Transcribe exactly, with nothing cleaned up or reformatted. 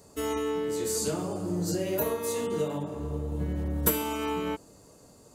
'Cause your songs, they all too long.